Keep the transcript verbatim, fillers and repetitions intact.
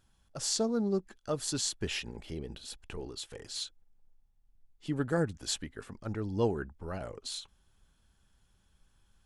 A sullen look of suspicion came into Spatola's face. He regarded the speaker from under lowered brows.